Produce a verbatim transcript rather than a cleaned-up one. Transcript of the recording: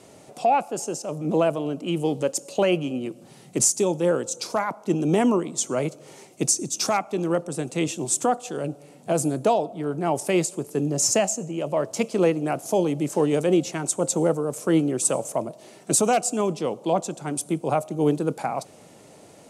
hypothesis of malevolent evil that's plaguing you. It's still there. It's trapped in the memories, right? It's, it's trapped in the representational structure. And as an adult, you're now faced with the necessity of articulating that fully before you have any chance whatsoever of freeing yourself from it. And so that's no joke. Lots of times people have to go into the past.